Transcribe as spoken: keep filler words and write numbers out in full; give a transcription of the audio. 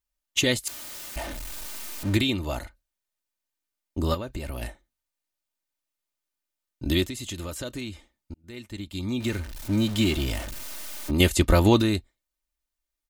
Часть Гринвар. Глава первая. две тысячи двадцатый. Дельта реки Нигер, Нигерия. Нефтепроводы